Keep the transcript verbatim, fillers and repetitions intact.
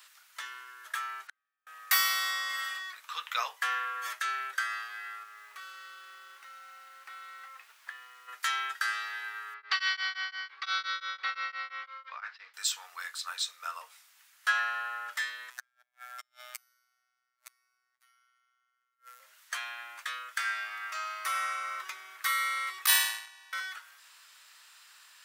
It could go. But I think this one works nice and mellow.